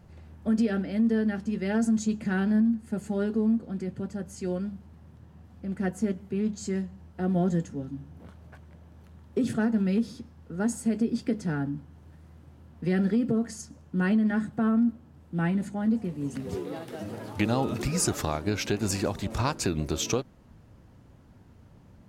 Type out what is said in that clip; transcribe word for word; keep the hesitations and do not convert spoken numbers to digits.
und die am Ende nach diversen Schikanen, Verfolgung und Deportation im K Z Bielce ermordet wurden. Ich frage mich, was hätte ich getan? Wären Rehbocks meine Nachbarn, meine Freunde gewesen? Genau diese Frage stellte sich auch die Patin des Stolp